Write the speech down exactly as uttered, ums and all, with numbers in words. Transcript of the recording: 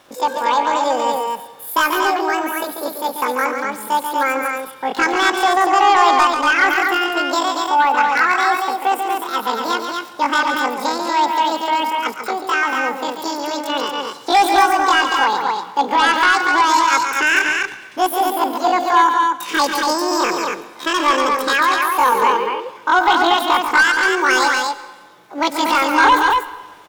Except we're able to do this. seventy-one sixty-six a month for six months. We're coming at you a little bit early, but now's the time to get it for the holidays, for Christmas, as a gift. You'll have until January thirty-first of two thousand fifteen to return it. Here's what we've got for you. The graphite gray up top. This is the beautiful titanium, kind of a metallic silver. Over here's the platinum white, which is our most